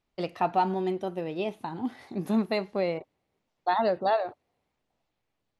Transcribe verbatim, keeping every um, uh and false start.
Se le escapan momentos de belleza, ¿no? Entonces, pues claro, claro.